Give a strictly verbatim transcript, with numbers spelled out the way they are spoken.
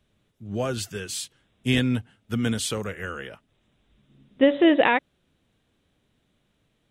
was this in the Minnesota area? This is actually